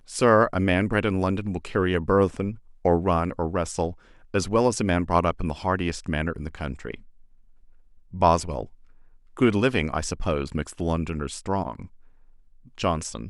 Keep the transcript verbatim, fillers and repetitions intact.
Sir, a man bred in London will carry a burthen, or run, or wrestle, as well as a man brought up in the hardiest manner in the country. Boswell. Good living, I suppose, makes the Londoners strong. Johnson.